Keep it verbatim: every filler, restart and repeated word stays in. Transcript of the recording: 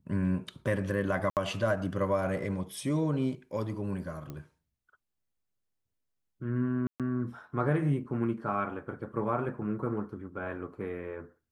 Mm, perdere la capacità di provare emozioni o di comunicarle. Mm, magari di comunicarle, perché provarle comunque è molto più bello che